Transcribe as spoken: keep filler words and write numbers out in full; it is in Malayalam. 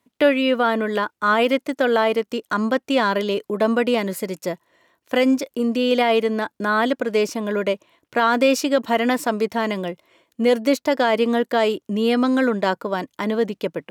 വിട്ടൊഴിയുവാനുള്ള ആയിരത്തിതൊള്ളായിരത്തിഅമ്പത്തിയാറിലെ ഉടമ്പടി അനുസരിച്ച്, ഫ്രഞ്ച് ഇന്ത്യയിലായിരുന്ന നാല് പ്രദേശങ്ങളുടെ പ്രാദേശികഭരണ സംവിധാനങ്ങൾ നിർദ്ദിഷ്ടകാര്യങ്ങൾക്കായി നിയമങ്ങളുണ്ടാക്കുവാൻ അനുവദിക്കപ്പെട്ടു.